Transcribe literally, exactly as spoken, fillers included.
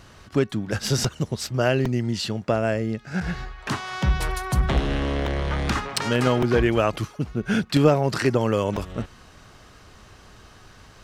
Poitou, là ça s'annonce mal une émission pareille. Mais non, vous allez voir, tout, tout va rentrer dans l'ordre.